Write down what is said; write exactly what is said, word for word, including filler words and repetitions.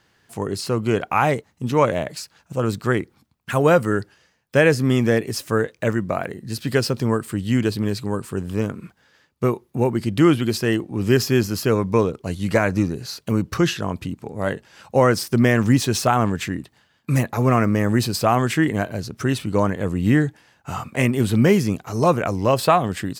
for it's so good. I enjoyed Acts. I thought it was great. However, that doesn't mean that it's for everybody. Just because something worked for you doesn't mean it's going to work for them. But what we could do is we could say, well, this is the silver bullet. Like, you got to do this. And we push it on people, right? Or it's the Manresa Silent Retreat. Man, I went on a Manresa Silent Retreat, and as a priest, we go on it every year. Um, and it was amazing. I love it. I love silent retreats.